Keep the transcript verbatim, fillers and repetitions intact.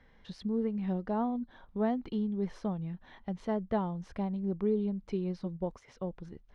Smoothing her gown, went in with Sónya and sat down, scanning the brilliant tiers of boxes opposite.